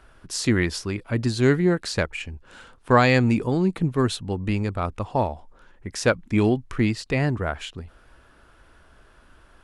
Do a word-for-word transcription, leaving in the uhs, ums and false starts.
Seriously, I deserve your exception, for I am the only conversable being about the hall, except the old priest and Rashleigh.